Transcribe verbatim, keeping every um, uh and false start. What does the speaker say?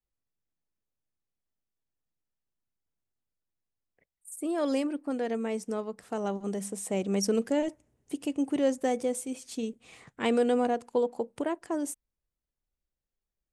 Sim, eu lembro quando eu era mais nova que falavam dessa série, mas eu nunca fiquei com curiosidade de assistir. Aí meu namorado colocou por acaso